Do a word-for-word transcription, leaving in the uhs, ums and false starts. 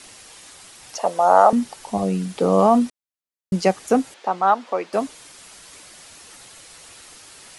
Tamam, koydum. Yapacaktım. Tamam, koydum.